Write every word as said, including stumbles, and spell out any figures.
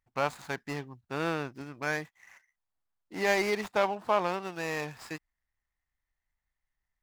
Passa, sai perguntando, tudo mais. E aí eles estavam falando, né, se